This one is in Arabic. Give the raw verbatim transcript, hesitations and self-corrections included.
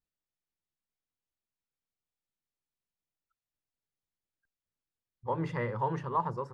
هو مش هي... هو مش هيلاحظ اصلا